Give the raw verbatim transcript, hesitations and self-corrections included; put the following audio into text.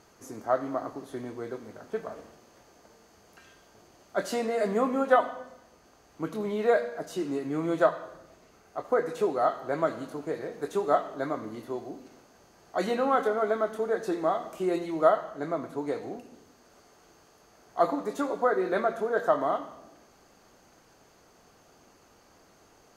สินค้าพิมาอากุสวยในเวลกนี่ละဖြစ်ပါတယ်အခြေအနေအမျိုးမျိုးကြောင့်မတူညီတဲ့အခြေအနေအမျိုးမျိုးကြောင့်အဖွဲ့တချို့ကလက်မှတ်ရေးထိုးခဲ့တယ်တချို့ကလက်မှတ်မရေးထိုးဘူးအရင်တော့ကျွန်တော်လက်မှတ်ထိုးတဲ့အချိန်မှာ K N U ကလက်မှတ်မထိုးခဲ့ဘူးအခုတချို့အဖွဲ့တွေလက်မှတ်ထိုးတဲ့အခါမှာ